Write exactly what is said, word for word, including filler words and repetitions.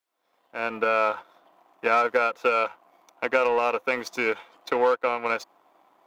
and uh, yeah, I've got uh, I've got a lot of things to to work on when I